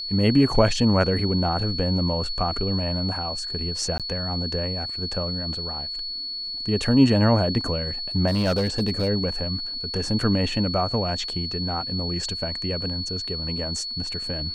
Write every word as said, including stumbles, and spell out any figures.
It may be a question whether he would not have been the most popular man in the House could he have sat there on the day after the telegrams arrived. The Attorney General had declared, and many others had declared with him, that this information about the latchkey did not in the least affect the evidence as given against Mister Finn.